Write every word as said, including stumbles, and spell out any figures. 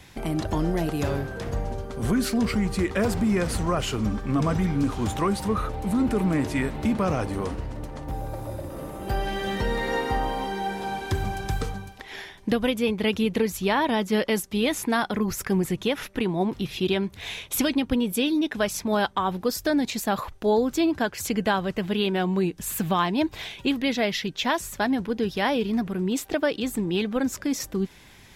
And on radio. Вы слушаете эс би эс Russian на мобильных устройствах, в интернете и по радио. Добрый день, дорогие друзья! Радио эс би эс на русском языке в прямом эфире. Сегодня понедельник, восьмое августа, на часах полдень. Как всегда, в это время мы с вами. И в ближайший час с вами буду я, Ирина Бурмистрова, из мельбурнской студии.